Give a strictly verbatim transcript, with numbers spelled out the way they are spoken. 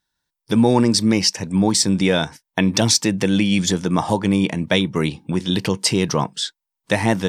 The morning's mist had moistened the earth and dusted the leaves of the mahogany and bayberry with little teardrops. The heather